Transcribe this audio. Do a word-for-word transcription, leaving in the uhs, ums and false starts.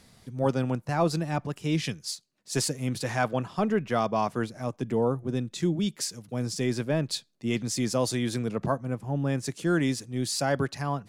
more than one thousand applications. CISA aims to have one hundred job offers out the door within two weeks of Wednesday's event. The agency is also using the Department of Homeland Security's new Cyber Talent